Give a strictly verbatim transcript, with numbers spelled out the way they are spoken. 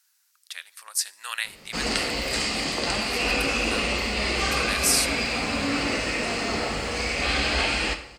cioè l'informazione non è indipendente attraverso